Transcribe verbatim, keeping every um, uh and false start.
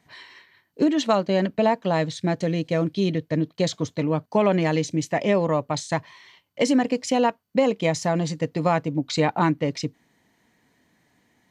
Yhdysvaltojen Black Lives Matter-liike on kiihdyttänyt keskustelua kolonialismista Euroopassa. Esimerkiksi siellä Belgiassa on esitetty vaatimuksia anteeksi